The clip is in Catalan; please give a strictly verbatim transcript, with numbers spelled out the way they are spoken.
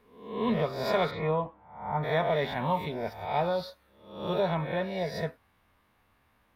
Un joc de selecció en què apareixen nou figures pagades, totes amb premi excepte